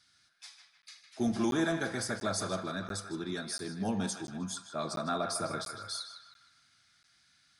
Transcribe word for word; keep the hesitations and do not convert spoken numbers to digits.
Conclogueren que aquesta classe de planetes podrien ser molt més comuns que els anàlegs terrestres.